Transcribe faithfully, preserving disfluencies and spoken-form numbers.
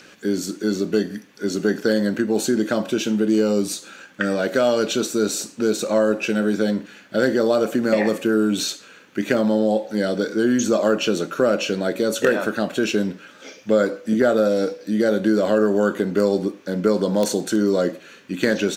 is is a big is a big thing, and people see the competition videos and they're like, oh, it's just this this arch and everything. I think a lot of female yeah. lifters become, you know, they, they use the arch as a crutch, and like that's great yeah. for competition, but you gotta you gotta do the harder work and build and build the muscle too. Like you can't just